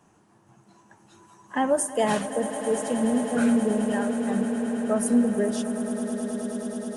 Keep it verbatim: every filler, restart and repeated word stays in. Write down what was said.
I was scared, but it was genuine fun going out and crossing the bridge.